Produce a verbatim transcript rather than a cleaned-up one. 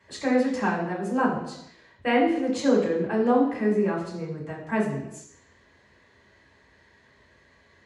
Strose returned, there was lunch. Then, for the children, a long, cosy afternoon with their presents.